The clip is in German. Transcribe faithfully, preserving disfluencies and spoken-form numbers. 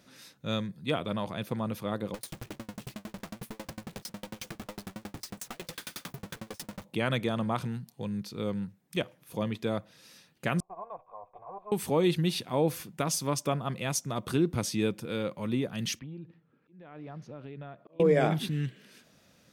ähm, ja, dann auch einfach mal eine Frage raus. Gerne, gerne machen und ähm, ja, freue mich da ganz besonders drauf. Genauso freue ich mich auf das, was dann am ersten April passiert, äh, Olli, ein Spiel in der Allianz Arena in oh, ja. München.